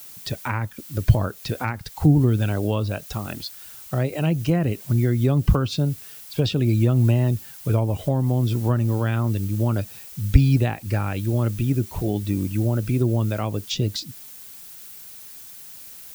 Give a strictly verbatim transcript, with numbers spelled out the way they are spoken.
to act the part, to act cooler than I was at times. All right. And I get it. When you're a young person, especially a young man with all the hormones running around, and you want to be that guy. You want to be the cool dude. You want to be the one that all the chicks